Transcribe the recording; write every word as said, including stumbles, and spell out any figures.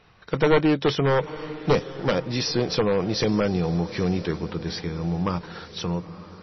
片側で言うとそのね、まあ実質そのにせんまんにんを目標にということですけれども、まあその